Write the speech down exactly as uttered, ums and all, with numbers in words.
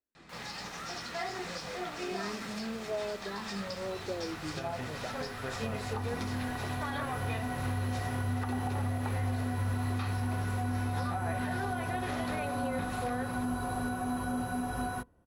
من این را ده مورد جای دیگر میدم.